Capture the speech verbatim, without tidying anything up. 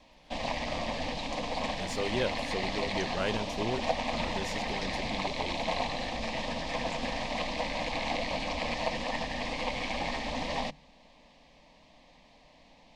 And so, yeah, so we're going to get right into it. Uh, this is going to be